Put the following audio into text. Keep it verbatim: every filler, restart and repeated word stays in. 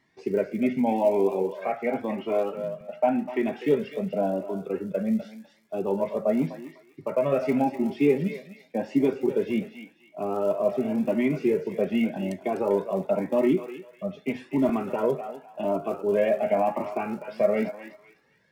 ciberactivisme o els hackers doncs, eh, estan fent accions contra, contra ajuntaments eh, del nostre país i, per tant, ha de ser molt conscients que si de protegir eh, els seus ajuntaments, si de protegir, en aquest cas, el, el territori, doncs és fonamental eh, per poder acabar prestant serveis